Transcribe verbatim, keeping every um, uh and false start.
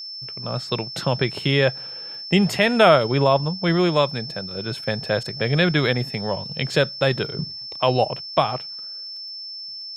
A nice little topic here. Nintendo, we love them. We really love Nintendo. They're just fantastic. They can never do anything wrong, except they do a lot. But